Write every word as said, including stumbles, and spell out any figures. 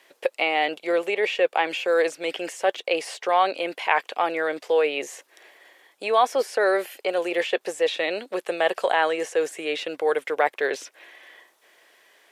and your leadership, I'm sure, is making such a strong impact on your employees. You also serve in a leadership position with the Medical Alley Association Board of Directors.